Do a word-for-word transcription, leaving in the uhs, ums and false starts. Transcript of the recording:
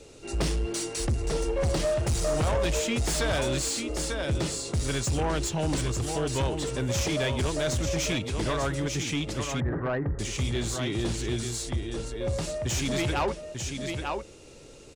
Well, the sheet says, the sheet says that it's Lawrence Holmes with the full boat, and the sheet. You don't mess with the sheet. You don't argue with the sheet. The sheet is right. The sheet is is is is the sheet is out. The sheet is out.